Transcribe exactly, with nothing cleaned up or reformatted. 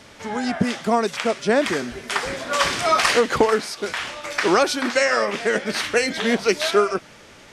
Three-peat Carnage Cup champion. Of course, the Russian Bear over here in the Strange Music shirt.